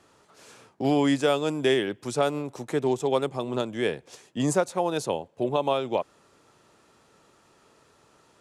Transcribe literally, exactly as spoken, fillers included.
우 의장은 내일 부산 국회 도서관을 방문한 뒤에 인사 차원에서 봉하마을과